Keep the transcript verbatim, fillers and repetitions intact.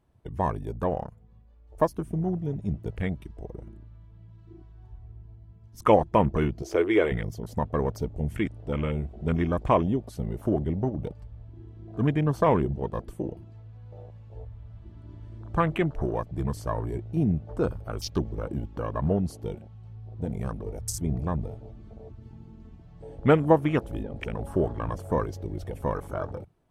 varje dag, fast du förmodligen inte tänker på det. Skatan på uteserveringen som snappar åt sig pommes frites eller den lilla talgoxen vid fågelbordet. De är dinosaurier båda två. Tanken på att dinosaurier inte är stora utdöda monster, den är ändå rätt svindlande. Men vad vet vi egentligen om fåglarnas förhistoriska förfäder?